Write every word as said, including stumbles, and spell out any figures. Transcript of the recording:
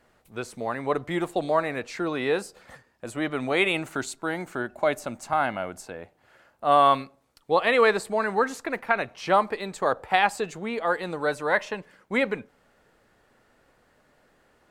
this morning. What a beautiful morning it truly is, as we've been waiting for spring for quite some time, I would say. Um, well, anyway, this morning we're just going to kind of jump into our passage. We are in the resurrection. We have been